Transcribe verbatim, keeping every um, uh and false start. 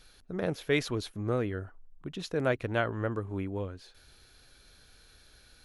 The man's face was familiar, but just then I could not remember who he was.